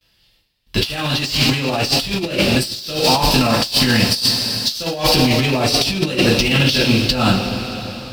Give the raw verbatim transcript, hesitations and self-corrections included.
The challenge is he realized too late, and this is so often our experience. So often we realize too late the damage that we've done.